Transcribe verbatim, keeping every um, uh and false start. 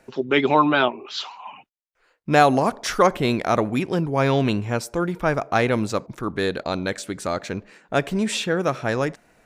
Bighorn Mountains. Now, Lock Trucking out of Wheatland, Wyoming has thirty-five items up for bid on next week's auction. Uh, can you share the highlights?